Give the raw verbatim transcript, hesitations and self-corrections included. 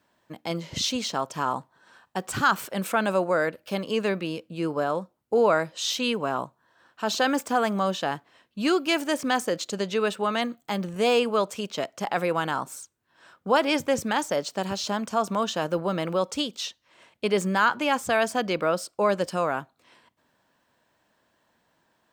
and she shall tell. A taf in front of a word can either be you will or she will. Hashem is telling Moshe, you give this message to the Jewish woman and they will teach it to everyone else. What is this message that Hashem tells Moshe the woman will teach? It is not the Aseres HaDibros or the Torah.